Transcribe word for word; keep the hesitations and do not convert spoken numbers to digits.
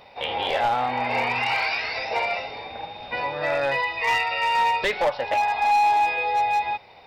a um, three fourths, I think.